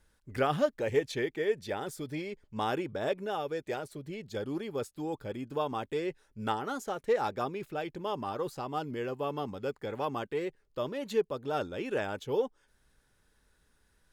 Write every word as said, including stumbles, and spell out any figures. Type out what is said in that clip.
ગ્રાહક કહે છે કે, જ્યાં સુધી મારી બેગ ન આવે ત્યાં સુધી જરૂરી વસ્તુઓ ખરીદવા માટે નાણાં સાથે આગામી ફ્લાઇટમાં મારો સામાન મેળવવામાં મદદ કરવા માટે તમે જે પગલાં લઈ રહ્યા છો